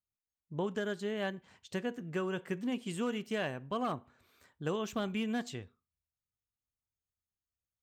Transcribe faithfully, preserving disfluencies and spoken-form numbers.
بەو دەرەجەیە یان شتەکەت گەورەکردنێکی زۆری تایە بەڵام لەوەشمان بیر نەچێ